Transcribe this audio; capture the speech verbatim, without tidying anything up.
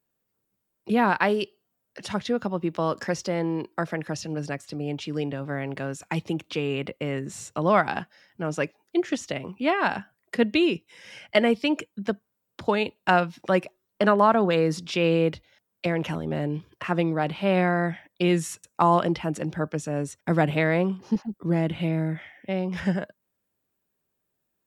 Yeah, I talked to a couple of people. Kristen, our friend Kristen, was next to me and she leaned over and goes, I think Jade is Elora. And I was like, interesting. Yeah, could be. And I think the point of, like, in a lot of ways, Jade, Erin Kellyman, having red hair is all intents and purposes a red herring. Red herring.